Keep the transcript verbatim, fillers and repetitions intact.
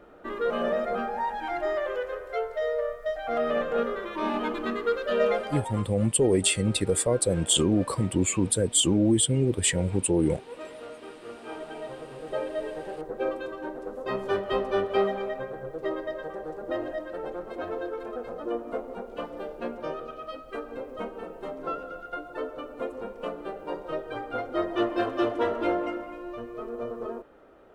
异黄酮作为前提的发展植物抗毒素在植物微生物的相互作用。